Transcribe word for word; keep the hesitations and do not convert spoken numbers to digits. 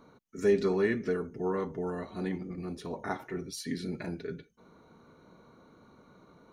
They delayed their Bora Bora honeymoon until after the season ended.